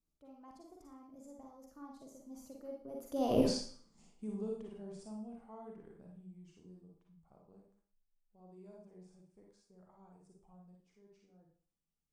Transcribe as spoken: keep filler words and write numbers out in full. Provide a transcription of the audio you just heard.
During much of the time, Isabel was conscious of Mister Goodwood's gaze. He looked at her somewhat harder than he usually looked in public, while the others had fixed their eyes upon the churchyard.